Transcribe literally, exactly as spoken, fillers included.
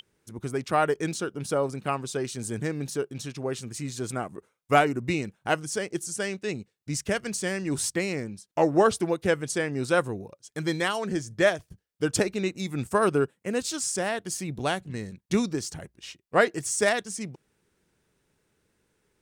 It's because they try to insert themselves in conversations and him in, in situations that he's just not valued to be in. I have the same. It's the same thing. These Kevin Samuels stands are worse than what Kevin Samuels ever was. And then now in his death, they're taking it even further. And it's just sad to see black men do this type of shit, right? It's sad to see